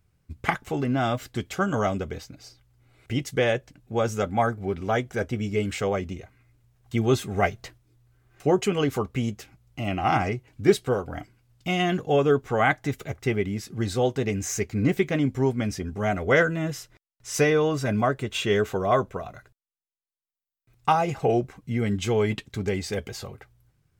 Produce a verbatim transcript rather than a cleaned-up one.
impactful enough to turn around the business. Pete's bet was that Mark would like the T V game show idea. He was right. Fortunately for Pete and I, this program and other proactive activities resulted in significant improvements in brand awareness, sales, and market share for our product. I hope you enjoyed today's episode.